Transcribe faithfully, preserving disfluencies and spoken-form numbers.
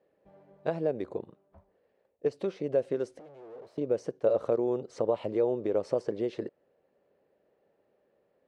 أهلا بكم. استشهد فلسطيني وأصيب ستة آخرون صباح اليوم برصاص الجيش